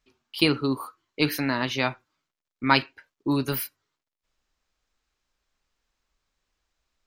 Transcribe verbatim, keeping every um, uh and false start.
Culhwch, ewthanasia, maip, wddf.